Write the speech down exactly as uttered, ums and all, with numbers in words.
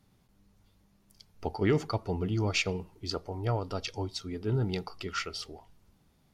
"Pokojówka pomyliła się i zapomniała dać ojcu jedyne miękkie krzesło."